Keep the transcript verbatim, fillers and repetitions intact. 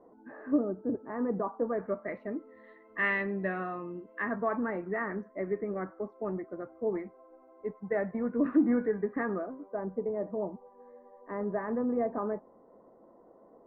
I'm a doctor by profession, and um, I have got my exams. Everything got postponed because of COVID. It's they're due to due till December, so I'm sitting at home, and randomly I come at